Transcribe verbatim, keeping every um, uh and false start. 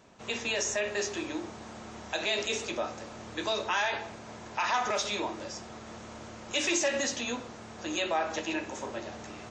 If he has said this to you, again if की बात है, because I I have trust you on this. If he said this to you, तो ये बात यकीनन कुफ्र में जाती है.